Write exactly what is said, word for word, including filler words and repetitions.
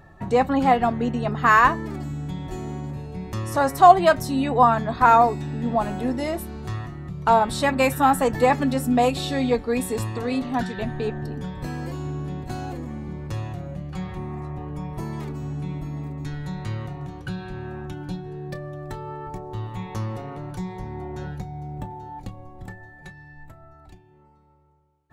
Definitely had it on medium high. So it's totally up to you on how you want to do this. Um, Chef Gason said definitely just make sure your grease is three hundred fifty.